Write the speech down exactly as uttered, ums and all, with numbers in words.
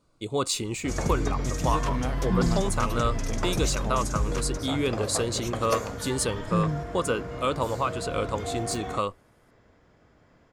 或情绪困扰的话，我们通常呢，第一个想到常常就是医院的身心科、精神科，或者儿童的话就是儿童心智科。